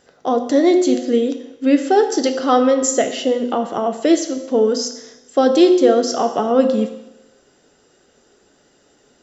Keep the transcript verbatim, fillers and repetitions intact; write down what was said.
Alternatively, refer to the comments section of our Facebook post for details of our gift.